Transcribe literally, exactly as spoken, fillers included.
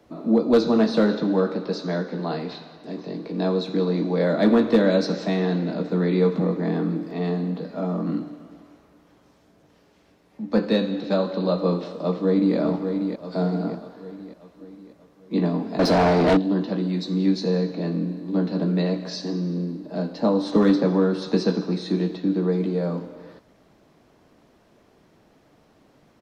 was when I started to work at This American Life, I think, and that was really where I went there as a fan of the radio program, and um, but then developed a love of of radio, radio, of radio, uh, of radio, of radio, you know, as I learned how to use music and learned how to mix and uh, tell stories that were specifically suited to the radio.